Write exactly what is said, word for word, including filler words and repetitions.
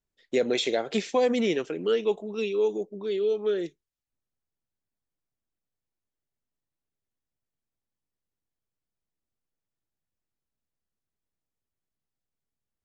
E a mãe chegava, que foi, menina? Eu falei, mãe, Goku ganhou, Goku ganhou, mãe.